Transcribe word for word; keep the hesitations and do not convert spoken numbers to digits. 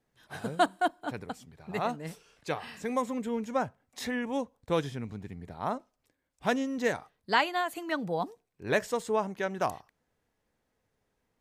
아유, 잘 들었습니다. 네네. 자, 생방송 좋은 주말 칠 부 도와주시는 분들입니다. 환인제약, 라이나 생명보험, 렉서스와 함께합니다.